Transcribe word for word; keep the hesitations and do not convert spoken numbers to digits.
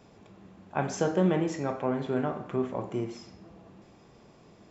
I'm certain many Singaporeans will not approve of this